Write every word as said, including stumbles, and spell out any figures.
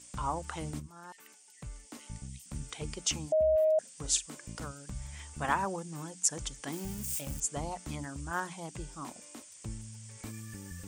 I'll pay my take a chance, whispered a third, but I wouldn't let such a thing as that enter my happy home.